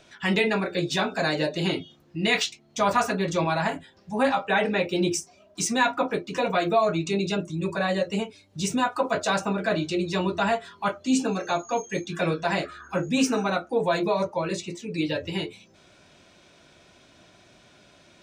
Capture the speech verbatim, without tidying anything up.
Hundred number के exam कराए जाते हैं। नेक्स्ट चौथा सब्जेक्ट जो हमारा है वो है अप्लाइड मैकेनिक्स। इसमें आपका प्रैक्टिकल, वाइवा और रिटेन एग्जाम तीनों कराए जाते हैं, जिसमें आपका पचास नंबर का रिटेन एग्जाम होता है और तीस नंबर का आपका प्रैक्टिकल होता है और बीस नंबर आपको वाइवा और कॉलेज के थ्रू दिए जाते हैं।